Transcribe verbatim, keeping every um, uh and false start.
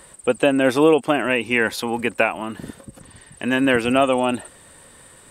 But then there's a little plant right here, so we'll get that one. And then there's another one